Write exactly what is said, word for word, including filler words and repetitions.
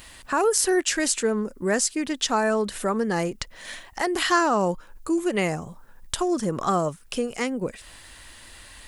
How Sir Tristram rescued a child from a knight, and how Gouvernail told him of King Anguish.